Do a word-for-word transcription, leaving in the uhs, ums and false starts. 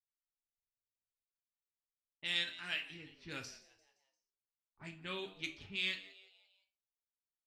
And I, it just, I know you can't